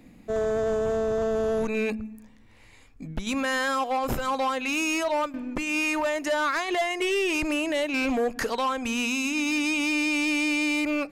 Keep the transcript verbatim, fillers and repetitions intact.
بما غفر لي ربي وجعلني من المكرمين.